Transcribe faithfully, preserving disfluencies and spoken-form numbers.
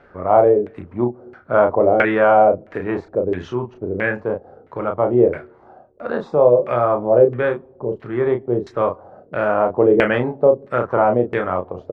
lavorare di più eh, con l'area tedesca del sud, specialmente con la Baviera. Adesso eh, vorrebbe costruire questo eh, collegamento eh, tramite un'autostrada.